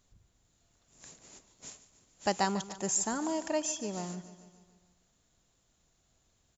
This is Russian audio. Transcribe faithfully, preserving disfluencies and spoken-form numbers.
потому что ты самая красивая